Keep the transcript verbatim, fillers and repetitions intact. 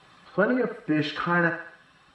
plenty of fish kind of